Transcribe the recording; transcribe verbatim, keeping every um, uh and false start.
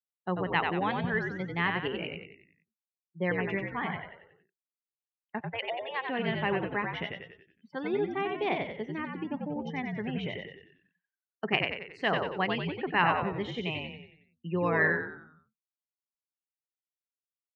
of what that one person is navigating, they're my dream client. They only have to identify with a fraction. Just a little tiny bit. It doesn't have to be the whole transformation. Okay, so when you think about positioning your